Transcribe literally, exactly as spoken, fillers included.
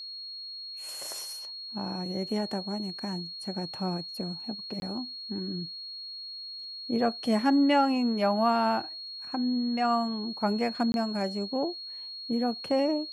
아, 예리하다고 하니까 제가 더 좀 해볼게요. 음, 이렇게 한 명인 영화, 한 명, 관객 한 명 가지고 이렇게